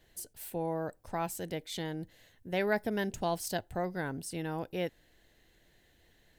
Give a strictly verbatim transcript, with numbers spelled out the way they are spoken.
for cross addiction, they recommend twelve step programs. You know, it